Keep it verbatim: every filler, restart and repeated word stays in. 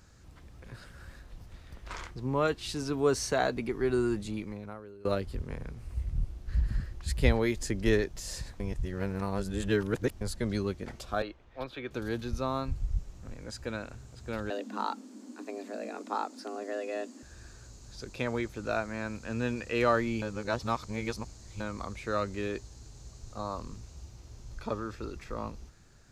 As much as it was sad to get rid of the Jeep, man, I really like it, man. Just can't wait to get, get the running on. It's gonna be looking tight. Once we get the rigids on, I mean, it's gonna, it's gonna really pop. I think it's really gonna pop. It's gonna look really good. So can't wait for that, man. And then A R E, the guys knocking, I guess, I'm sure I'll get um, cover for the trunk.